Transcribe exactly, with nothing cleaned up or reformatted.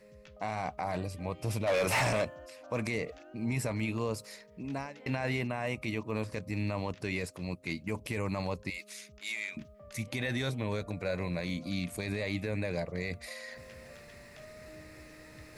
a, a las motos, la verdad. Porque mis amigos, nadie, nadie, nadie que yo conozca tiene una moto y es como que yo quiero una moto y, y si quiere Dios me voy a comprar una. Y, y fue de ahí de donde agarré